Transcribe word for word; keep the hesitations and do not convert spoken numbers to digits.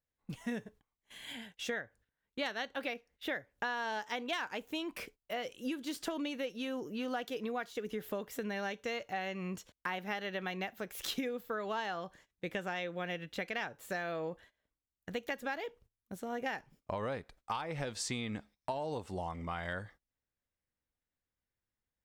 Sure. Yeah, that, okay, sure. Uh, and yeah, I think uh, you've just told me that you, you like it and you watched it with your folks and they liked it. And I've had it in my Netflix queue for a while because I wanted to check it out. So I think that's about it. That's all I got. All right. I have seen all of Longmire.